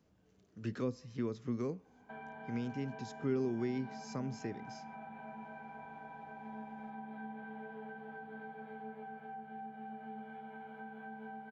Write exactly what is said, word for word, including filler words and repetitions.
Because he was frugal, he maintained to squirrel away some savings.